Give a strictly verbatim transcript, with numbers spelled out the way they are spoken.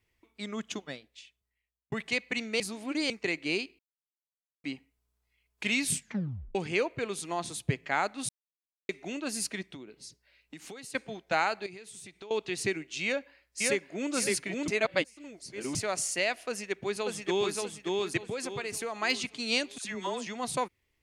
inutilmente. Porque primeiro vos entreguei, Cristo morreu pelos nossos pecados, segundo as Escrituras, e foi sepultado e ressuscitou ao terceiro dia, segundo as Escrituras. Apareceu a Cefas e depois aos doze, depois apareceu a mais de quinhentos irmãos de uma só vez.